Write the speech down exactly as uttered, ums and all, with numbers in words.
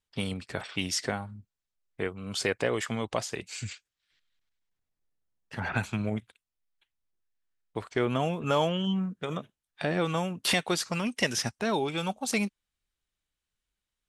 Química, física, eu não sei até hoje como eu passei. Cara, muito. Porque eu não, não, eu não, é, eu não, tinha coisa que eu não entendo, assim, até hoje eu não consigo.